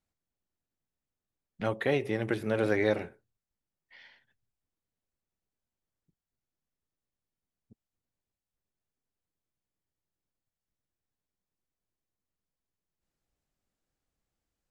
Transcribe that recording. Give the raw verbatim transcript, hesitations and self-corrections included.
Ok, tiene prisioneros de guerra.